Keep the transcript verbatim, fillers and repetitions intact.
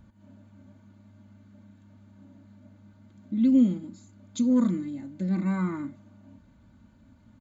люмус черная дыра